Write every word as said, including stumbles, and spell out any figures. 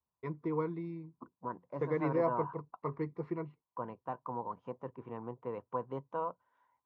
gente igual y Bueno, eso sacar sobre ideas para todo, el, pro- para el proyecto final. conectar como con gente, porque finalmente después de esto